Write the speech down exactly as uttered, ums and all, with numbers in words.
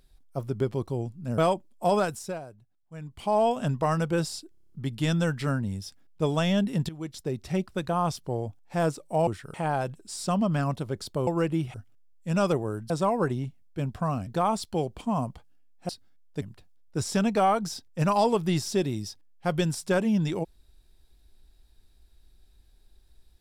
of the biblical narrative. Well, all that said, when Paul and Barnabas begin their journeys, the land into which they take the gospel has already had some amount of exposure already. In other words, has already been primed. Gospel pump has been. The synagogues in all of these cities have been studying the Old